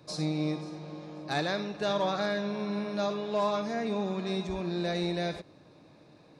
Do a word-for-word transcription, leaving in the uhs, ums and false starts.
ألم تر أن الله يولج الليل في